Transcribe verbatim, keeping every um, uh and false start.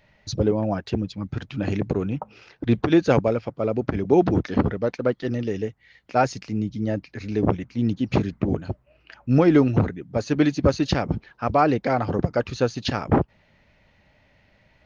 Principal wa team mo Phetuna Hillbrow re ipiletsa go ba lefapha la bophelo bo botle gore ba tle ba kenelele tlase tleliniking ya Relebohile tleliniki Phetuna mo e leng gore basebeletsi ba setšhaba ga ba lekana gore ba ka thusa setšhaba.